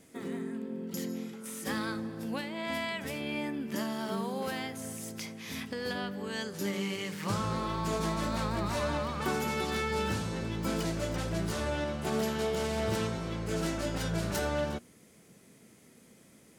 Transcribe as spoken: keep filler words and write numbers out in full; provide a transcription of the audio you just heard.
And somewhere in the West, love will live on.